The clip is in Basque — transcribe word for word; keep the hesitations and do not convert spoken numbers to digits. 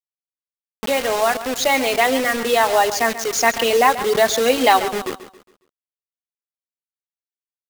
Gero hartu zen eragin handiagoa izan zezakeela gurasoei lagundu.